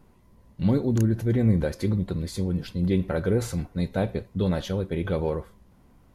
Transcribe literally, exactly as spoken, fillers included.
Мы удовлетворены достигнутым на сегодняшний день прогрессом на этапе до начала переговоров.